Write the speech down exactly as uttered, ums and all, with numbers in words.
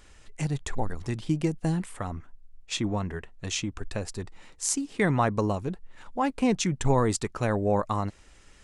editorial did he get that from? She wondered as she protested. See here, my beloved, why can't you Tories declare war on...